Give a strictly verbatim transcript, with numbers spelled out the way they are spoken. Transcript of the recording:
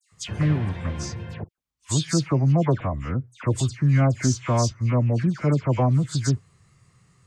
Şey unutmayın. Rusya Savunma Bakanlığı, Kapustin Yeltsin sahasında mobil kara tabanlı füze